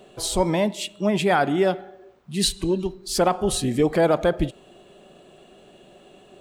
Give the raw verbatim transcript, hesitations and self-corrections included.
Somente uma engenharia de estudo será possível. Eu quero até pedir